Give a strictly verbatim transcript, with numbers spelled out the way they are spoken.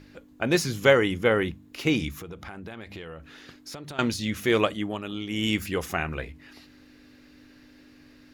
And this is very, very key for the pandemic era. Sometimes you feel like you want to leave your family.